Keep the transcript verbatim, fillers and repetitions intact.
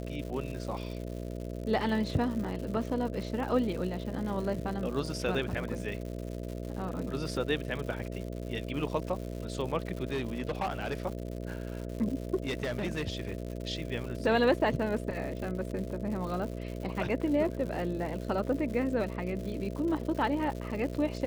بتحكي بني صح. لا انا مش فاهمه البصله بقشرها، قول لي قول لي عشان انا والله فعلا الرز الصياديه بيتعمل ازاي؟ اه الرز الصياديه بيتعمل بحاجتين، يا تجيبي له خلطه من السوبر ماركت ودي ودي ضحى انا عارفها، يا تعمليه زي الشيفات. الشيف بيعملوا ازاي؟ طب انا بس عشان بس عشان بس انت فاهم غلط، الحاجات اللي هي بتبقى الخلطات الجاهزه والحاجات دي بيكون محطوط عليها حاجات وحشه